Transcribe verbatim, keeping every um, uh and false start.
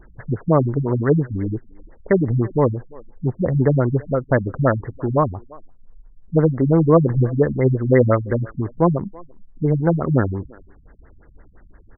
The small little radio reader, taking his order, was letting down just outside the car to cool off. But as the young brother has yet made his way out of Dunstan Swamp, we have not learned.